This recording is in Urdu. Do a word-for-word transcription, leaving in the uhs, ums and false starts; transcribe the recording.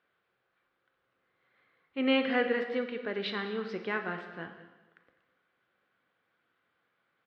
انہیں گھر گرہستیوں کی پریشانیوں سے کیا واسطہ؟